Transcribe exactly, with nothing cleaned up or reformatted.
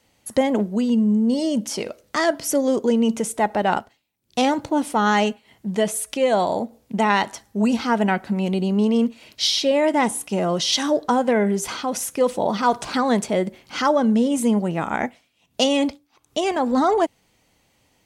We need to, absolutely need to step it up. Amplify the skill that we have in our community, meaning share that skill, show others how skillful, how talented, how amazing we are. And, and along with